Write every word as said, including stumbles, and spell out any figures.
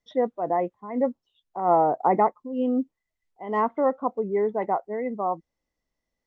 but I kind of uh, I got clean, and after a couple years, I got very involved